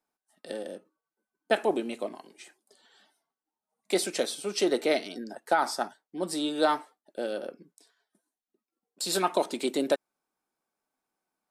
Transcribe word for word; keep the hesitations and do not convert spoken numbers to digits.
eh, per problemi economici. Che è successo? Succede che in casa Mozilla eh, si sono accorti che i tentativi